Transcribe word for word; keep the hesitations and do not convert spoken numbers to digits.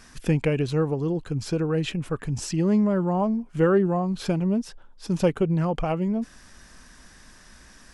Think I deserve a little consideration for concealing my wrong, very wrong sentiments, since I couldn't help having them?